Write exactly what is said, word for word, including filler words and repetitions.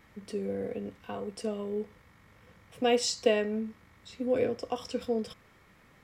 deur, een auto of mijn stem. Misschien hoor je wat de achtergrond.